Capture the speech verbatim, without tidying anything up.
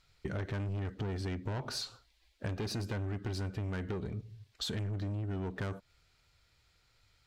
I can here place a box, and this is then representing my building. So in Houdini we will calculate